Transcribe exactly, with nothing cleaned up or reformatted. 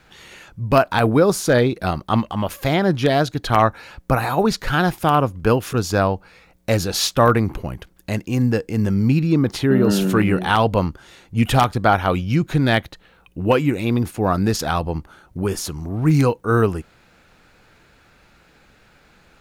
But I will say um, I'm, I'm a fan of jazz guitar, but I always kind of thought of Bill Frisell as a starting point. And in the in the media materials mm. for your album, you talked about how you connect what you're aiming for on this album with some real early